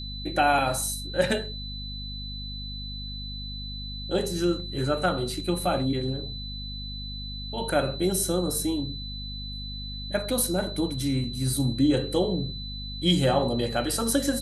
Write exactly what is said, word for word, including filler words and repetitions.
Tá. Antes, de- exatamente, o que que eu faria, né? Pô, cara, pensando assim. É porque o cenário todo de, de zumbi é tão irreal na minha cabeça. A não ser que você